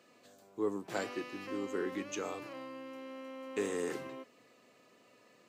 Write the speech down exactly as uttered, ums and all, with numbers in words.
whoever packed it didn't do a very good job. And